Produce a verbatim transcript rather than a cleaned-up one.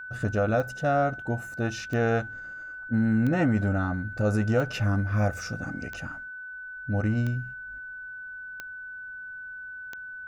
خجالت کرد، گفتش که نمیدونم، تازگی ها کم حرف شدم یکم. موری